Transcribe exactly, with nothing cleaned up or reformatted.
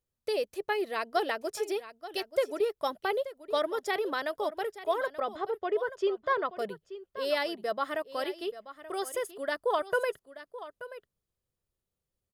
ମତେ ଏଥିପାଇଁ ରାଗ ଲାଗୁଛି ଯେ କେତେଗୁଡ଼ିଏ କମ୍ପାନୀ କର୍ମଚାରୀମାନଙ୍କ ଉପରେ କ'ଣ ପ୍ରଭାବ ପଡ଼ିବ ଚିନ୍ତା ନକରି ଏ ଆଇ ବ୍ୟବହାର କରିକି ପ୍ରୋସେସ୍‌ଗୁଡ଼ାକୁ ଅଟୋମେଟ୍